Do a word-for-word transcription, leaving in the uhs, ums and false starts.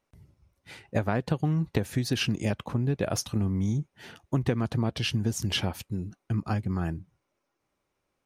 Erweiterung der physischen Erdkunde, der Astronomie und der mathematischen Wissenschaften im Allgemeinen.